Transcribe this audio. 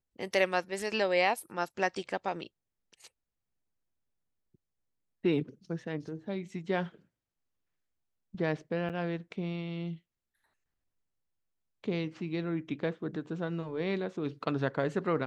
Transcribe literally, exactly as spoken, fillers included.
Entre más veces lo veas, más plática para mí. Sí, pues entonces ahí sí ya, ya esperar a ver qué, qué siguen ahorita después de todas esas novelas, o cuando se acabe ese programa.